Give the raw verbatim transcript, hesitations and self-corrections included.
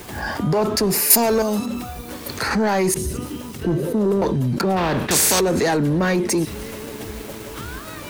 but to follow Christ, to follow God, to follow the Almighty